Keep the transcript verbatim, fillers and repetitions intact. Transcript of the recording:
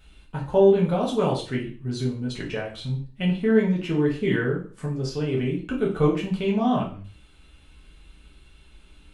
"I called in Goswell Street," resumed Mister Jackson, "and hearing that you were here from the slavey, took a coach and came on."